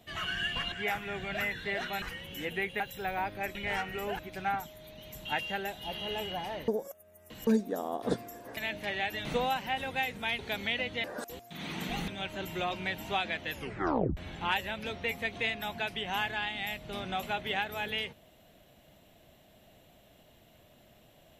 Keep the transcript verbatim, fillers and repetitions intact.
कि हम लोगों ने शेर बन ये देखते लगा कर गए हम लोग, कितना अच्छा लग, अच्छा लग रहा है यार। सजा दे तो हेलो गाइस, माइंड का मेरे यूनिवर्सल ब्लॉग में स्वागत है। तो आज हम लोग देख सकते हैं नौका बिहार आए हैं, तो नौका बिहार वाले